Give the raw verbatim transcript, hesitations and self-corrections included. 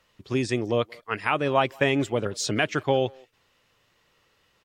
pleasing look on how they like things, whether it's symmetrical,